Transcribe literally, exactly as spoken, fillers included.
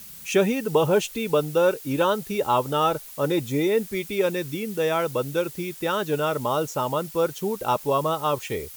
શહીદ બહષ્ટી બંદર ઈરાનથી આવનાર અને જેએનપીટી અને દીનદયાળ બંદરથી ત્યાં જનાર માલસામાન પર છૂટ આપવામાં આવશે.